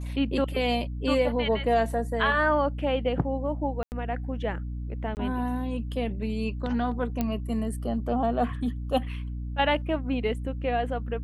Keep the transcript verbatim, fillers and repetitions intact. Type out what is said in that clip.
¿Y ¿Y tú, qué, y tú de qué jugo qué tienes? vas a hacer? Ah, ok, de jugo, jugo de maracuyá, que también es. Ay, qué rico, ¿no? Porque me tienes que antojar ahorita. Para que mires tú qué vas a preparar.